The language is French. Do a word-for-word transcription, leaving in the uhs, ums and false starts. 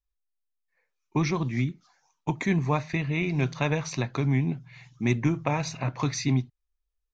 Aujourd'hui, aucune voie ferrée ne traverse la commune mais deux passent à proximité.